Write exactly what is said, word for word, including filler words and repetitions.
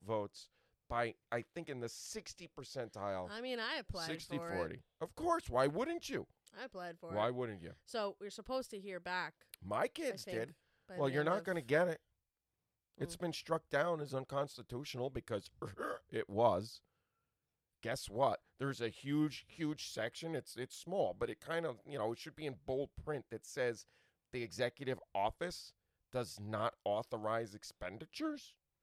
votes by, I think, in the sixty percentile. I mean, I applied sixty, for forty. It. Of course. Why wouldn't you? I applied for Why it. Why wouldn't you? So we're supposed to hear back. My kids think, did. Well, you're not going to get it. Mm. It's been struck down as unconstitutional because it was. Guess what? There's a huge, huge section. It's it's small, but it kind of, you know, it should be in bold print that says the executive office does not authorize expenditures.